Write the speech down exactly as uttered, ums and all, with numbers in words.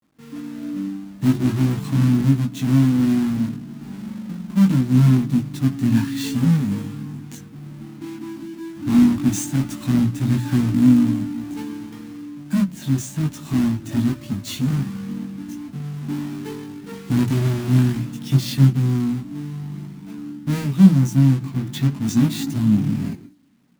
خانه جانم پر یاد تو درخشید، با قصت خاطر خندید، عطر صد خاطر پیچید. یادم آمد که شبا واقعا از آن کوچه گذشتیم،